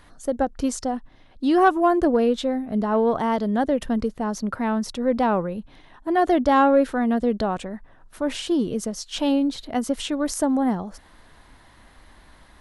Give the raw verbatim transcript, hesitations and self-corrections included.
said Baptista. "You have won the wager, and I will add another twenty thousand crowns to her dowry, another dowry for another daughter, for she is as changed as if she were someone else."